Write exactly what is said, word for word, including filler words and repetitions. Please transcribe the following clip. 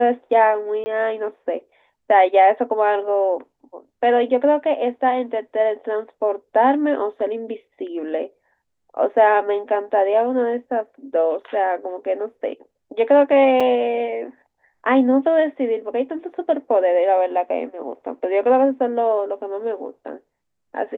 es ya muy, ay, no sé. O sea, ya eso como algo, pero yo creo que esta entre teletransportarme o ser invisible, o sea, me encantaría una de esas dos, o sea, como que no sé. Yo creo que, ay, no sé decidir, porque hay tantos superpoderes, la verdad, que a mí me gustan, pero yo creo que esos son los lo que más me gustan. Así